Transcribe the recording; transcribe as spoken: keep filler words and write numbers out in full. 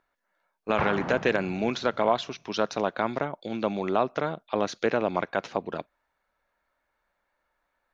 La realitat eren munts de cabassos posats a la cambra un damunt l'altre a l'espera de mercat favorable.